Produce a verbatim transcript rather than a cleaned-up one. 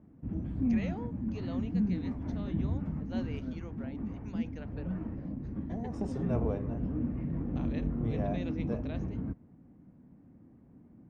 Creo que la única que había escuchado yo es la de Herobrine de Minecraft, pero... Ah, esa es una buena. A ver, Mira, cuéntame los que encontraste.